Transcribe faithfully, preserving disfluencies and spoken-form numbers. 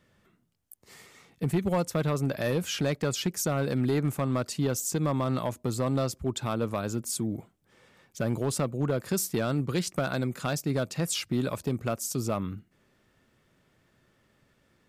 Im Februar zweitausendelf schlägt das Schicksal im Leben von Matthias Zimmermann auf besonders brutale Weise zu. Sein großer Bruder Christian bricht bei einem Kreisliga-Testspiel auf dem Platz zusammen.